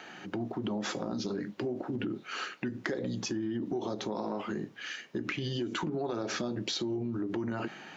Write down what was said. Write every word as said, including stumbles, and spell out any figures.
beaucoup d'emphase, avec beaucoup de, de qualité oratoire. Et, et puis tout le monde à la fin du psaume, le bonheur